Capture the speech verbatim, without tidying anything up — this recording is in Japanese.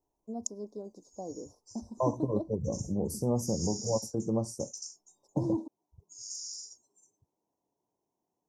その続きを聞きたいです。あ、そうだそうだ。もうすいません。僕も忘れてました。